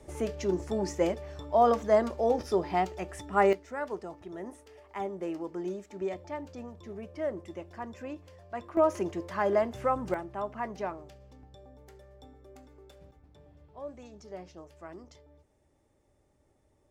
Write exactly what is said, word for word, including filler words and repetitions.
Sik Chun Fu said all of them also have expired travel documents and they were believed to be attempting to return to their country by crossing to Thailand from Rantau Panjang. On the international front,